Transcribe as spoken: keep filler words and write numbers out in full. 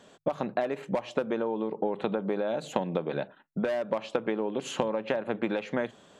Baxın, əlif başda belə olur, ortada belə, sonda belə. Bə başda belə olur, sonraki hərfə birləşmək